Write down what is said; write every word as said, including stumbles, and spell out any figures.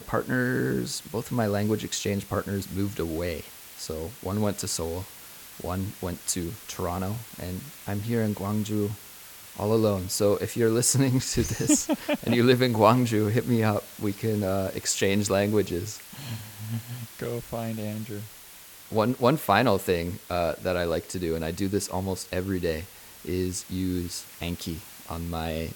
partners, both of my language exchange partners moved away. So one went to Seoul, one went to Toronto, and I'm here in Gwangju all alone. So if you're listening to this and you live in Gwangju, hit me up. We can uh, exchange languages. Go find Andrew. One one final thing uh, that I like to do, and I do this almost every day, is use Anki on my